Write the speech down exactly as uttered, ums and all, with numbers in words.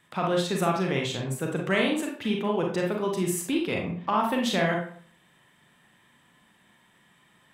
published his observations that the brains of people with difficulties speaking often share